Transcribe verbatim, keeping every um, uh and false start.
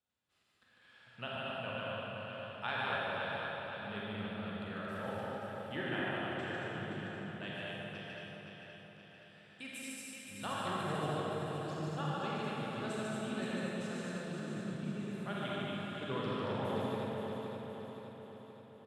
No, no, no. I have maybe you're a phone. You're not. It's not your fault. It's not waiting. It doesn't mean that it's in front of you. The doors are open.